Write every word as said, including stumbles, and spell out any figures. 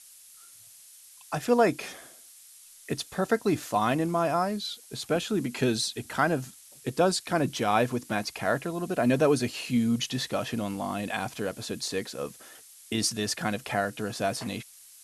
I feel like it's perfectly fine in my eyes, especially because it kind of it does kind of jive with Matt's character a little bit. I know that was a huge discussion online after episode six of is this kind of character assassination